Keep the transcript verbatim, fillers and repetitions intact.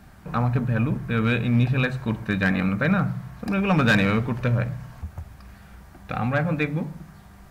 আমাকে ভ্যালু এভাবে ইনিশিয়ালাইজ করতে জানি আমরা, তাই না? আমরা এগুলো আমরা জানি এভাবে করতে হয়। তো আমরা এখন দেখব